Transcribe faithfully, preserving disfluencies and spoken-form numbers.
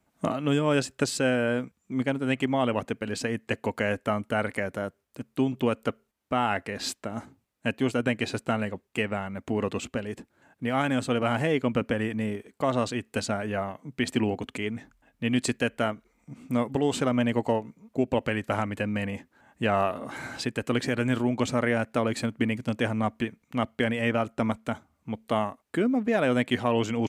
No joo, ja sitten se, mikä nyt jotenkin maalivahtipelissä itse kokee, että on tärkeää, että tuntuu, että pää kestää. Että just etenkin se Stanley Cup kevään ne pudotuspelit, niin aina jos oli vähän heikompi peli, niin kasas itsensä ja pisti luukut kiinni. Niin nyt sitten, että no Bluesilla meni koko kuplapelit vähän miten meni, ja sitten, että oliko se edelleen runkosarja, että oliko se nyt Binnington ihan nappi, nappia, niin ei välttämättä, mutta kyllä mä vielä jotenkin halusin